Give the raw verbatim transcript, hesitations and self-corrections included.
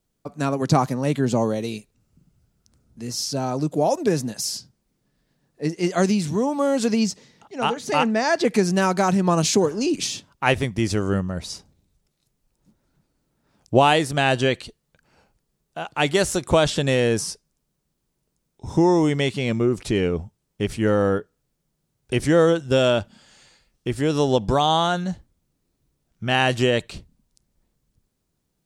now that we're talking Lakers already, this uh, Luke Walton business. Is, is, are these rumors? Are these, you know, they're saying uh, uh, Magic has now got him on a short leash. I think these are rumors. Why is Magic? Uh, I guess the question is, who are we making a move to? If you're, if you're the, if you're the LeBron, Magic,